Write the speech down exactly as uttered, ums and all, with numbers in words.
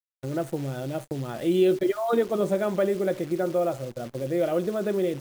Una fumada, una fumada. Y lo que yo odio cuando sacan películas que quitan todas las otras. Porque te digo, la última Terminator